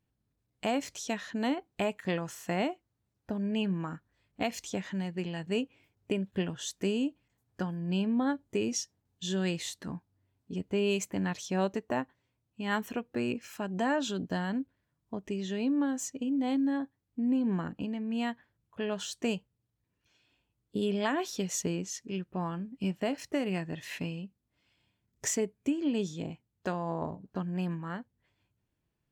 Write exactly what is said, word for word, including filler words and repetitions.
Έφτιαχνε, έκλωθε το νήμα. Έφτιαχνε δηλαδή την κλωστή, το νήμα της ζωής του. Γιατί στην αρχαιότητα οι άνθρωποι φαντάζονταν ότι η ζωή μας είναι ένα νήμα, είναι μία κλωστή. Η Λάχεσης, λοιπόν, η δεύτερη αδερφή, ξετύλιγε το, το νήμα